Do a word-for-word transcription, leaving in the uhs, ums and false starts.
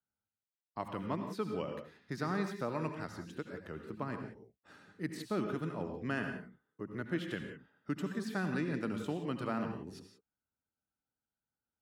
After months of work, his eyes fell on a passage that echoed the Bible. It spoke of an old man, Utnapishtim, who took his family and an assortment of animals